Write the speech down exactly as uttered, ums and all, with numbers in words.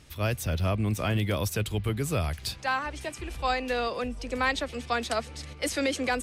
Freizeit haben uns einige aus der Truppe gesagt. Da habe ich ganz viele Freunde und die Gemeinschaft und Freundschaft ist für mich ein ganz